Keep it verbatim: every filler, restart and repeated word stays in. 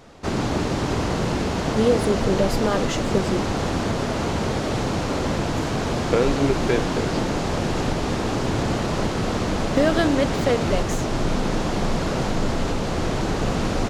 Wir suchen das Magische für Sie. Hören Sie mit Feldflex. Höre mit Feldflex.